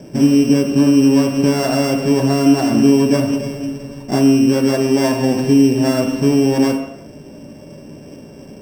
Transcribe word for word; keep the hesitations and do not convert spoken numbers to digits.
حديدة وساعاتها معدودة، أنزل الله فيها سورة